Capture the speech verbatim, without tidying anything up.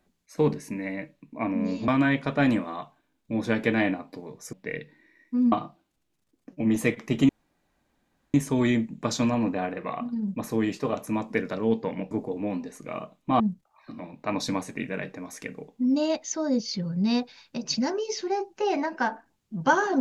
そうですね。あの、乗らね。ない方には申し訳ないなとすって、うん、まあ、お店的にそういう場所なのであれば、うん。まあ、そういう人が集まってるだろうとも僕思うんですが、まあ、うん。あの、楽しませていただいてますけど。ね、そうですよね。え、ちなみにそれって、なんか、バー